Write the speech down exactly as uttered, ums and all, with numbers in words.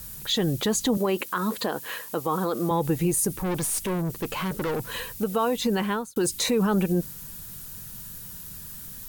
Just a week after a violent mob of his supporters stormed the Capitol, the vote in the House was two hundred